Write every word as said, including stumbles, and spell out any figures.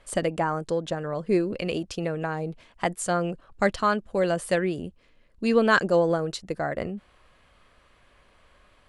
said a gallant old general who, in eighteen oh nine, had sung Partons pour la Syrie, "We will not go alone to the garden."